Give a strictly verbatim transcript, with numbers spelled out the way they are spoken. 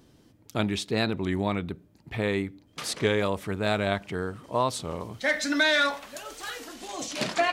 Understandably, you wanted to pay scale for that actor also. Checks in the mail. No time for bullshit.